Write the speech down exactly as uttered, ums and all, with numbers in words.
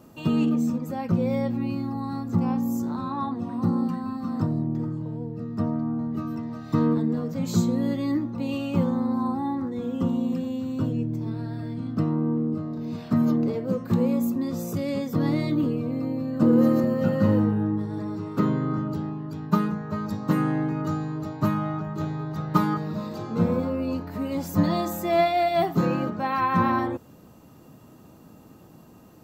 Seems like everyone's got someone to hold. I know there shouldn't be a lonely time, but there were Christmases when you were mine. Merry Christmas, everybody.